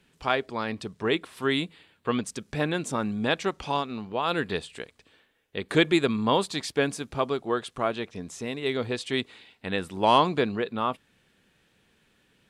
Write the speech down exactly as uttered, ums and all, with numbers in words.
pipeline to break free from its dependence on Metropolitan Water District. It could be the most expensive public works project in San Diego history and has long been written off.